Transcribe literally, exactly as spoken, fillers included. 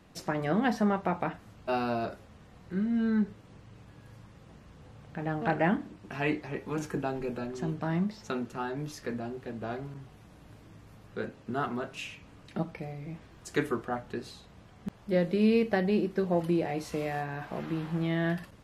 Spanyol nggak sama papa? Uh, hmm. Kadang-kadang. Hari, hari, what's kadang-kadang? Sometimes. Sometimes, kadang-kadang. But not much. Okay. It's good for practice. Jadi tadi itu hobi Aisyah, hobinya